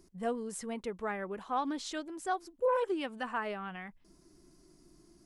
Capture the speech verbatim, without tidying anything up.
Those who enter Briarwood Hall must show themselves worthy of the high honor.